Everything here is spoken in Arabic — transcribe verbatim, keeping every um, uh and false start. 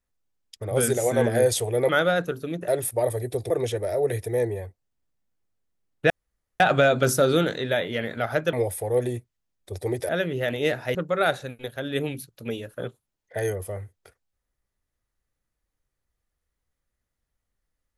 انا قصدي لو بس انا معايا شغلانه معايا بقى تلتمية. ألف بعرف اجيب تلتمية، مش هيبقى اول اهتمام يعني. لا ب- بس اظن لا، يعني لو حد موفره لي تلتمية ألف. قلبي يعني ايه هيسافر بره عشان يخليهم ستمية، فاهم؟ ايوه فاهم.